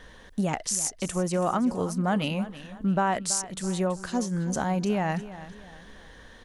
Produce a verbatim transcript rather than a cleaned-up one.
Yes, yes, it was your uncle's money, money, but it was your cousin's idea.